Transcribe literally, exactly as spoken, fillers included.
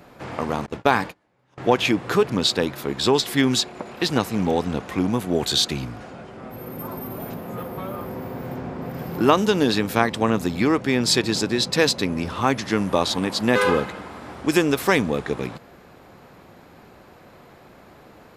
Around the back, what you could mistake for exhaust fumes is nothing more than a plume of water steam. London is in fact one of the European cities that is testing the hydrogen bus on its network within the framework of a